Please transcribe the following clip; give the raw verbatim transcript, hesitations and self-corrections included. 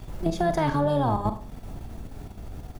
ไม่เชื่อใจเขาเลยเหรอ